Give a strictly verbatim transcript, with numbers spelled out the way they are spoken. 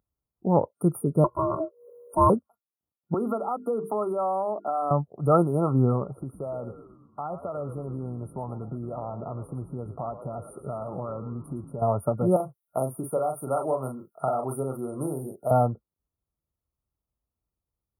Well, did she get uh, we have an update for y'all. Uh, during the interview, she said, I thought I was interviewing this woman to be on, I'm assuming she has a podcast uh, or a YouTube channel or something. Yeah. And she said, actually, that woman uh, was interviewing me. And